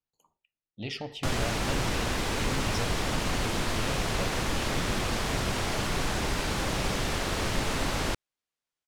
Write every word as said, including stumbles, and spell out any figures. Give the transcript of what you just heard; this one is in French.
L'échantillonnage manuel donne des informations utiles pour la production de